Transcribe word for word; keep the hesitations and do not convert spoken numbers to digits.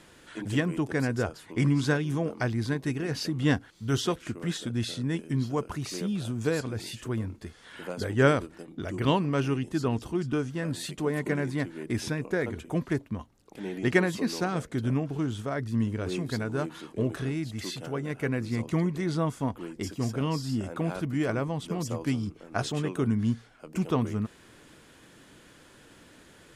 viennent au Canada et nous arrivons à les intégrer assez bien, de sorte que puisse se dessiner une voie précise vers la citoyenneté. D'ailleurs, la grande majorité d'entre eux deviennent citoyens canadiens et s'intègrent complètement. Les Canadiens savent que de nombreuses vagues d'immigration au Canada ont créé des citoyens canadiens qui ont eu des enfants et qui ont grandi et contribué à l'avancement du pays, à son économie, tout en devenant